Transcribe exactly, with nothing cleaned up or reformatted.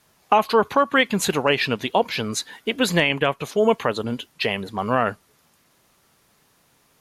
After appropriate consideration of the options, it was named after former President James Monroe.